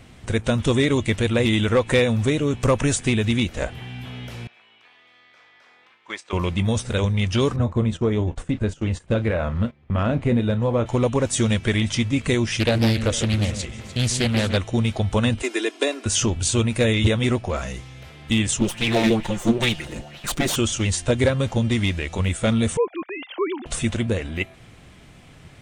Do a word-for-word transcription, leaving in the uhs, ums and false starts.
Altrettanto vero che per lei il rock è un vero e proprio stile di vita. Questo lo dimostra ogni giorno con i suoi outfit su Instagram, ma anche nella nuova collaborazione per il C D che uscirà nei prossimi mesi, insieme ad alcuni componenti delle band Subsonica e Jamiroquai. Il suo stile è inconfondibile, spesso su Instagram condivide con i fan le foto dei suoi outfit ribelli,